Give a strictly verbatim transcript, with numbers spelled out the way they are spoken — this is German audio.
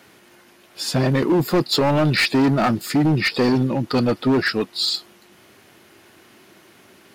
Seine Uferzonen stehen an vielen Stellen unter Naturschutz.